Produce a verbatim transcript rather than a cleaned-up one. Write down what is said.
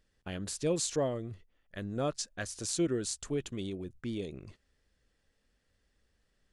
I am still strong, and not as the suitors twit me with being.